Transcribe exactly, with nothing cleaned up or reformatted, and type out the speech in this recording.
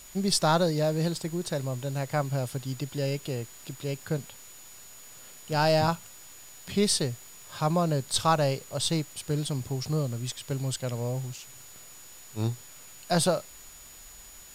Vi startede, jeg vil helst ikke udtale mig om den her kamp her, fordi det bliver ikke, det bliver ikke kønt. Jeg er pisse hamrende træt af at se spille som posnødder, når vi skal spille mod Skanderborg Aarhus. Mm. Altså,